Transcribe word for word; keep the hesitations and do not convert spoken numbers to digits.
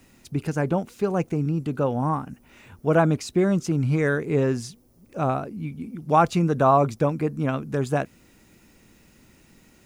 It's because I don't feel like they need to go on. What I'm experiencing here is uh, you, you, watching the dogs don't get, you know, there's that